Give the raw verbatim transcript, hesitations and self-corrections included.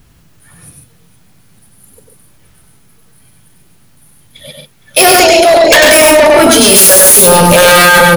Eu tenho tentado um pouco disso, assim, ó, pra